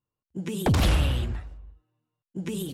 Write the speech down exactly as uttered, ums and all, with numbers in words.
The game. The